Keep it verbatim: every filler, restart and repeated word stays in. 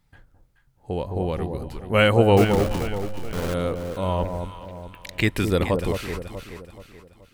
Hova, hova rugod? Vagy hova ugrott? A kétezer-hatos